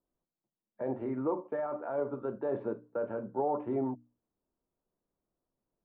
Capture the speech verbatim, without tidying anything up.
And he looked out over the desert that had brought him